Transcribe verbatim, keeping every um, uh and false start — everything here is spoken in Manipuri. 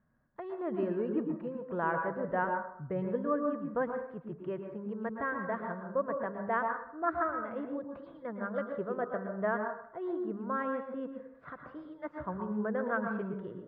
ꯑꯩꯅ ꯔꯦꯜꯋꯦꯒꯤ ꯕꯨꯀꯤꯡ ꯀ꯭ꯂꯥꯔꯛ ꯑꯗꯨꯗ ꯕꯦꯡꯒꯂꯣꯔꯒꯤ ꯕꯁꯀꯤ ꯇꯤꯀꯦꯠꯁꯤꯡꯒꯤ ꯃꯇꯥꯡꯗ ꯍꯪꯕ ꯃꯇꯝꯗ ꯃꯍꯥꯛꯅ ꯑꯩꯕꯨ ꯊꯤꯅ ꯉꯥꯡꯂꯛꯈꯤꯕ ꯃꯇꯝꯗ ꯑꯩꯒꯤ ꯃꯥꯏ ꯑꯁꯤ ꯁꯥꯊꯤꯅ ꯁꯥꯎꯅꯤꯡꯕꯅ ꯉꯥꯡꯁꯤꯟꯈꯤ꯫